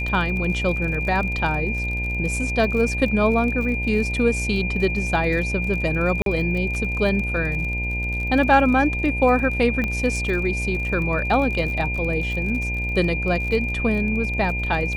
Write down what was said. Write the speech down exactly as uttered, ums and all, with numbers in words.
time when children are baptized, Missus Douglas could no longer refuse to accede to the desires of the venerable inmates of Glenfern, and about a month before her favored sister received her more elegant appellations, the neglected twin was baptized